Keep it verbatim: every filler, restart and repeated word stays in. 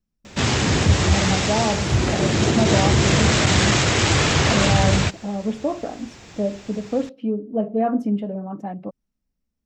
my dad, uh, my dad, and uh, we're still friends. But for the first few, like we haven't seen each other in a long time, but